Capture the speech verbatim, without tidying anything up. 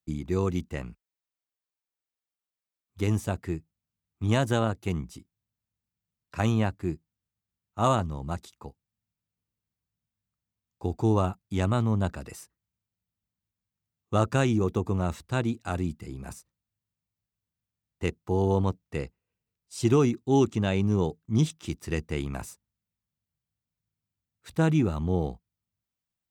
い料理店。原作宮沢賢治。漢訳阿野真紀子。ここは山の中です。若い男が二人歩いています。鉄砲を持って白い大きな犬を二匹連れています。二人はも